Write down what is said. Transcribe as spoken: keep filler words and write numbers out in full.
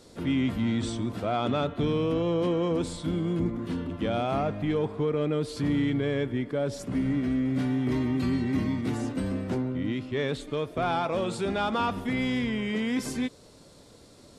Φύγει σου θάνατό σου, γιατί ο χρόνος είναι δικαστής. Είχες το θάρρος να μ' αφήσεις